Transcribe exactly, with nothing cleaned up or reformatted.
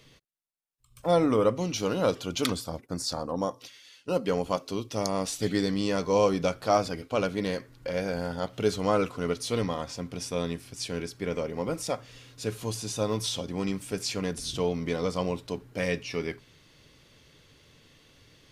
Allora, buongiorno, io l'altro giorno stavo pensando, ma noi abbiamo fatto tutta questa epidemia Covid a casa che poi alla fine eh, ha preso male alcune persone, ma è sempre stata un'infezione respiratoria. Ma pensa se fosse stata, non so, tipo un'infezione zombie, una cosa molto peggio. de-